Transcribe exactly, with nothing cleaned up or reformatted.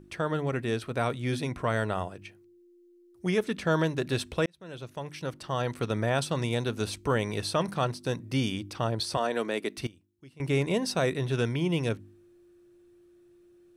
determine what it is without using prior knowledge. We have determined that displacement as a function of time for the mass on the end of the spring is some constant d times sine omega t. We can gain insight into the meaning of